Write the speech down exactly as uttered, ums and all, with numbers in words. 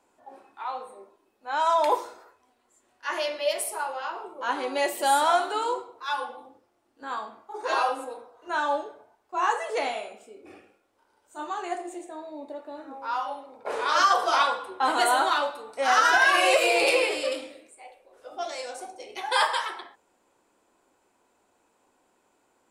Alvo. Não. Arremesso ao alvo? Arremessando. Alvo. Não. Alvo. Não. Quase, gente. Só uma letra que vocês estão trocando. Alvo. Alvo. Alto. Arremessando alto. É. Ai. Sete pontos. Eu falei, eu acertei.